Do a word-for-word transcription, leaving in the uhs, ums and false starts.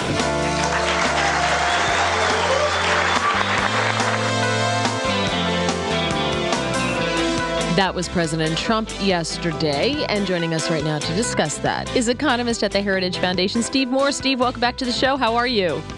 That was President Trump yesterday, and joining us right now to discuss that is economist at the Heritage Foundation, Steve Moore. Steve, welcome back to the show. How are you?